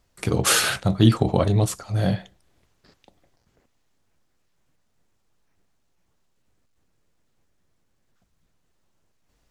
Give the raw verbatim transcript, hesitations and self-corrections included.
けど、なんかいい方法ありますかね。